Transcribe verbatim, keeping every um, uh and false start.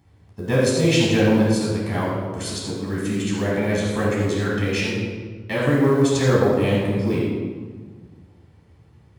The devastation, gentlemen, said the Count, persistently refused to recognize the Frenchman's irritation. Everywhere was terrible and complete.